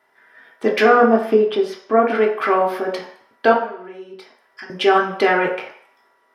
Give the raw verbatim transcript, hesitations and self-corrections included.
The drama features Broderick Crawford, Donna Reed and John Derek.